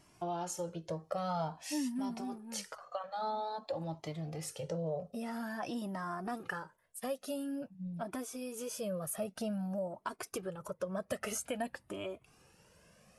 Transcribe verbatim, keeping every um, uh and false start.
川遊びとか、うんうまあどっんうんうん。ちかかなと思ってるんですけど。いやー、いいな。なんか、最近、うん。私自身は最近もうアクティブなこと全くしてなくて、